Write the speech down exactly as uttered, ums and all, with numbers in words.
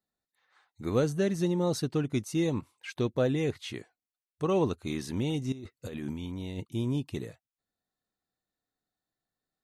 Гвоздарь занимался только тем, что полегче. Проволока из меди, алюминия и никеля.